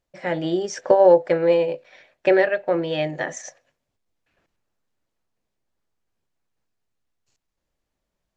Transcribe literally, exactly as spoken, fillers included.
Jalisco o qué me, qué me recomiendas?